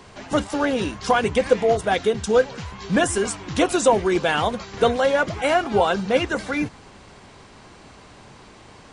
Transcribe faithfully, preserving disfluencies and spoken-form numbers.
for three, trying to get the Bulls back into it. Misses, gets his own rebound, the layup and one, made the free